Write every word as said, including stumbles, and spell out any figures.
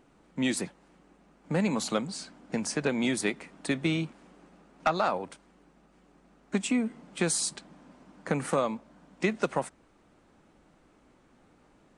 Music. Many Muslims consider music to be allowed. Could you just confirm, did the Prophet